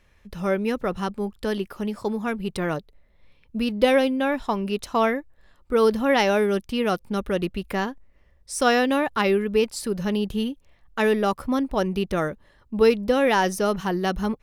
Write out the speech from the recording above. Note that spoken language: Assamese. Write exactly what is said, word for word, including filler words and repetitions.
ধৰ্মীয় প্ৰভাৱমুক্ত লিখনিসমূহৰ ভিতৰত বিদ্যাৰণ্যৰ সংগীতশৰ, প্ৰৌধৰায়ৰ ৰতিৰত্নপ্ৰদীপিকা, চয়নৰ আয়ুৰ্বেদ সুধনিধি আৰু লক্ষ্মণ পণ্ডিতৰ বৈদ্যৰাজভাল্লাভাম